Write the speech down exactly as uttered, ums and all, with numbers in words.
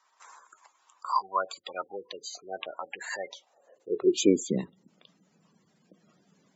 Хватит работать, надо отдыхать. Выключите.